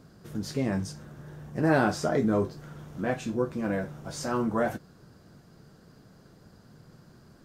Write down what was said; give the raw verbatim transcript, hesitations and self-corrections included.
and scans. And then on a side note, I'm actually working on a, a sound graphic